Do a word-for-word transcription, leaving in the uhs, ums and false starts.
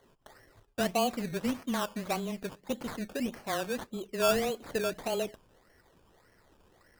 Er baute die Briefmarkensammlung des britischen Königshauses, die Royal Philatelic